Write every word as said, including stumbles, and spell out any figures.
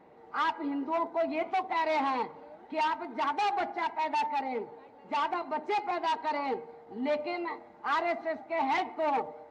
आप हिंदुओं को ये तो कह रहे हैं कि आप ज्यादा बच्चा पैदा करें, ज्यादा बच्चे पैदा करें, लेकिन आरएसएस के हेड को